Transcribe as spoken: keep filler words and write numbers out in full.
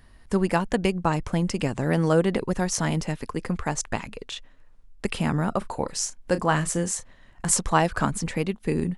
though we got the big biplane together and loaded it with our scientifically compressed baggage. The camera, of course, the glasses, a supply of concentrated food,